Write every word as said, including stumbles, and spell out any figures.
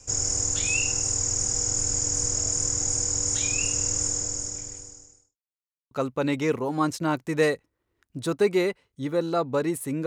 ಕಲ್ಪನೆಗೆ ರೋಮಾಂಚ್ನ ಆಗ್ತಿದೆ! ಜೊತೆಗೆ ಇವೆಲ್ಲ ಬರೀ ಸಿಂಗಲ್